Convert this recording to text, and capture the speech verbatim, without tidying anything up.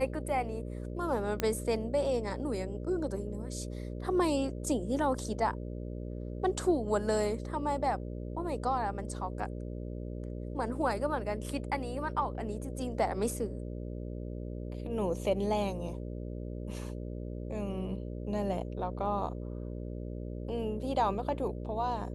ไอ้กุญแจนี้มันเหมือนมันเป็นเซนส์ไปเองอะหนูยังอึ้งกับตัวเองเลยว่าทำไมสิ่งที่เราคิดอะมันถูกหมดเลยทำไมแบบโอ้ my god อะมันช็อกอะเหมือนหวยก็เหมือนกันคิดอันนี้มันออกอันนี้จริงๆแต่ไม่ซื้อหนูเซนส์แรงไงอืมนั่นแหละแล้วก็อืมพี่เดาไม่ค่อยถูกเพราะว่า